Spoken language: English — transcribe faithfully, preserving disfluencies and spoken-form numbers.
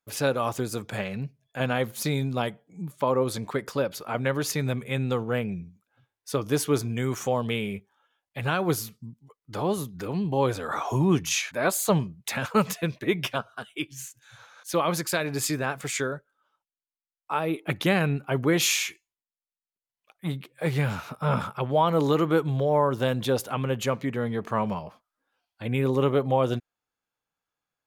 said Authors of Pain, and I've seen like photos and quick clips. I've never seen them in the ring. So this was new for me. And I was, those, them boys are huge. That's some talented big guys. So I was excited to see that for sure. I, again, I wish, yeah, uh, I want a little bit more than just, I'm going to jump you during your promo. I need a little bit more than